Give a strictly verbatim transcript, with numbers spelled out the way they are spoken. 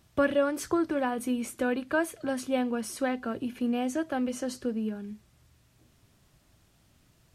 Per raons culturals i històriques, les llengües sueca i finesa també s'estudien.